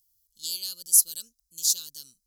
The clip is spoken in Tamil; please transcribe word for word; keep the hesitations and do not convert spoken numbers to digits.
ஏழாவது ஸ்வரம் நிஷாதம்.